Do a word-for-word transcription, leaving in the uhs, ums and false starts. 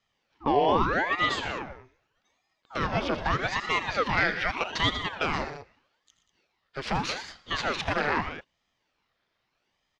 Oh, ready, sir. There is a person in the fire truck taking him down. The first is our square.